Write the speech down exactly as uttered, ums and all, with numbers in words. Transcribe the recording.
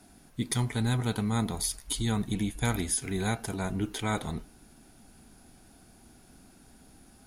Vi kompreneble demandos, kion ili faris rilate la nutradon.